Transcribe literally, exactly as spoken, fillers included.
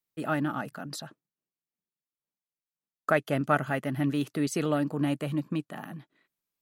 ei aina aikansa. Kaikkein parhaiten hän viihtyi silloin, kun ei tehnyt mitään.